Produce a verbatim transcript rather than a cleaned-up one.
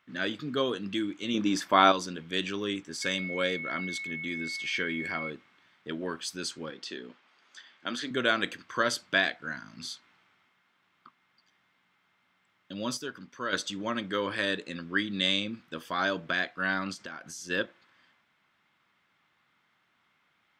Now you can go and do any of these files individually the same way, but I'm just going to do this to show you how it, it works this way too. I'm just going to go down to compress backgrounds. And once they're compressed, you want to go ahead and rename the file backgrounds.zip.